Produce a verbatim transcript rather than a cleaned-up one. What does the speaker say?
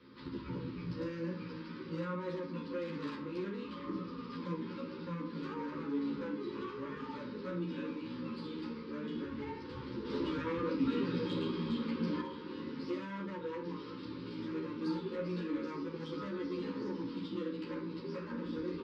Ja, wij zetten nog tweeëndertig leerling. Ja, dat wel. Maar dat is niet. Dat is niet. Dat is niet.